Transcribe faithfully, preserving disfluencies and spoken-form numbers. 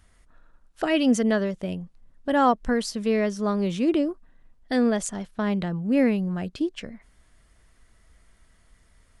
Fighting's another thing, but I'll persevere as long as you do, unless I find I'm wearying my teacher."